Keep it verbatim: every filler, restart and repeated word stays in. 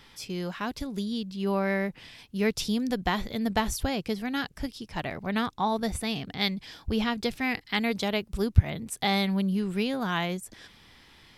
to how to lead your your team the best in the best way, because we're not cookie cutter. We're not all the same, and we have different energetic blueprints. And when you realize